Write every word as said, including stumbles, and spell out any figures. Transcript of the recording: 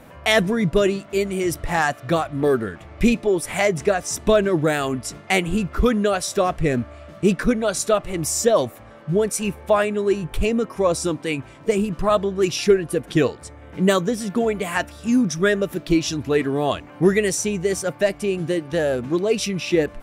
Everybody in his path got murdered. People's heads got spun around, and he could not stop him. He could not stop himself once he finally came across something that he probably shouldn't have killed. And now this is going to have huge ramifications later on. We're going to see this affecting the, the relationship